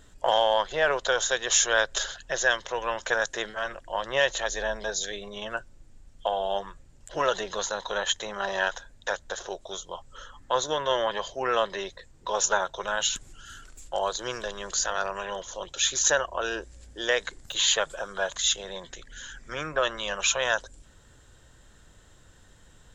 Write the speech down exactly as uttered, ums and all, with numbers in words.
A Járótajos Egyesület ezen program keretében a Nyíregyházi rendezvényén a hulladékgazdálkodás témáját tette fókuszba. Azt gondolom, hogy a hulladékgazdálkodás az mindannyiunk számára nagyon fontos, hiszen a legkisebb embert is érinti. Mindannyian a saját